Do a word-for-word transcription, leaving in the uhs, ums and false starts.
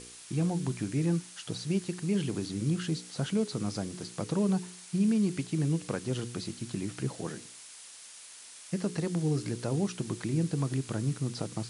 Я мог быть уверен, что Светик, вежливо извинившись, сошлется на занятость патрона и не менее пяти минут продержит посетителей в прихожей. Это требовалось для того, чтобы клиенты могли проникнуться атмосферой